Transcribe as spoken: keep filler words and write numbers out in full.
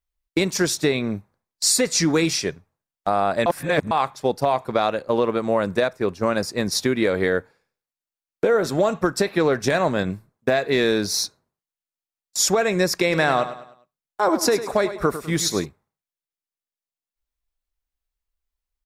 interesting situation. Uh, and Fox will talk about it a little bit more in depth. He'll join us in studio here. There is one particular gentleman that is sweating this game out, I would say, quite profusely.